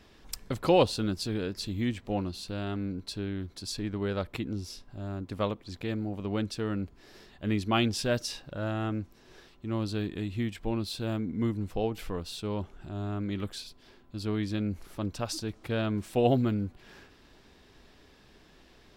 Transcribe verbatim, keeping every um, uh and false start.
Of course, and it's a it's a huge bonus um, to to see the way that Keaton's uh, developed his game over the winter and and his mindset. Um, you know, is a, a huge bonus um, moving forward for us. So um, he looks as though he's in fantastic um, form, and